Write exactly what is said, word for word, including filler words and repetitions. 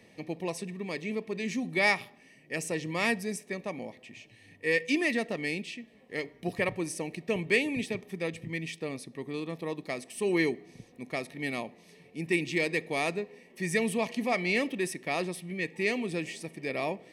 a população de Brumadinho vai poder julgar essas mais de duzentas e setenta mortes. É, imediatamente, é, porque era a posição que também o Ministério Federal de Primeira Instância, o Procurador Natural do caso, que sou eu, no caso criminal, entendia adequada, fizemos o arquivamento desse caso, já submetemos à Justiça Federal,